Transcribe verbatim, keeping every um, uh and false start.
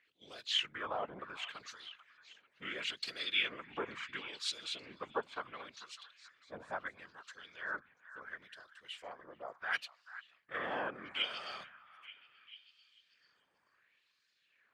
Letts should be allowed into this country. He is a Canadian British dual citizen. The Brits have no interest in having him return there. You'll hear me talk to his father about that. And, uh...